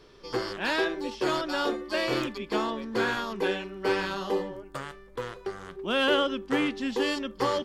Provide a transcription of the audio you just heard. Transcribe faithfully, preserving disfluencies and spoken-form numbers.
And sure enough, baby, come round and round. Well, the preacher's in the pulpit.